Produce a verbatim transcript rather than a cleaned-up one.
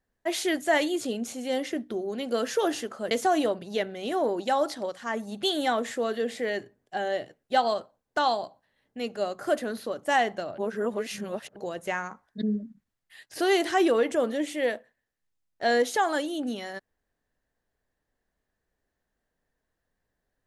他是在疫情期间是读那个硕士课，学校有也没有要求他一定要说就是呃要到那个课程所在的或是或是什么国家，嗯，所以他有一种就是呃上了一年。